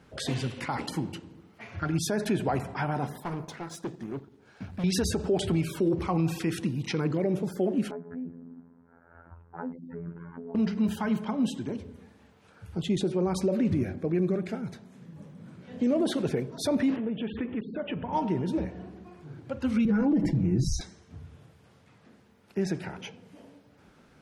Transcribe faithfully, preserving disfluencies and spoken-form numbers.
boxes of cat food. And he says to his wife, I've had a fantastic deal. These are supposed to be four pounds fifty each, and I got them for forty-five p. I saved one hundred and five pounds today. And she says, well, that's lovely, dear, but we haven't got a cat. You know the sort of thing? Some people, they just think it's such a bargain, isn't it? But the reality is, here's a catch.